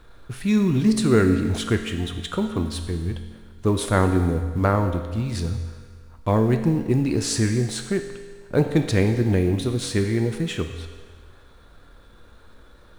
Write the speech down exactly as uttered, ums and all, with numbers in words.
A few literary inscriptions which come from this period, those found in the mound at Giza, are written in the Assyrian script and contain the names of Assyrian officials.